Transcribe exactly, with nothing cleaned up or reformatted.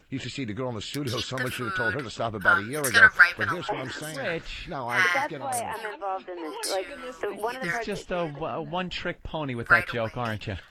You should see the girl in the studio. Keep Someone the should have told her to stop about um, a year ago. But here's what I'm saying. Rich. No, I That's get why on. I'm involved in this. Like, the, one of the You're just a, a one-trick pony with right that joke, away. aren't you?